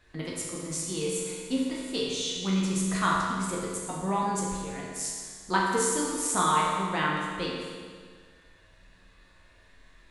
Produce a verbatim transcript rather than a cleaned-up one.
of its goodness is, if the fish, when it is cut, exhibits a bronze appearance, like the silver side of a round of beef.